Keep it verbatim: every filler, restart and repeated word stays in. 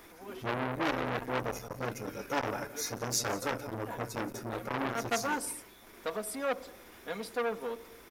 然而越来越多的消费者的到来，使得小教堂的扩建成了当务之急。